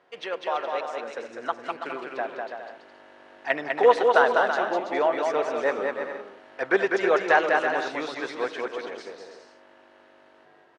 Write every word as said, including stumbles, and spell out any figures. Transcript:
major part of excellence has nothing to do with talent. And in the course of time, once you go beyond a certain level, ability or talent is the most useless virtue to possess.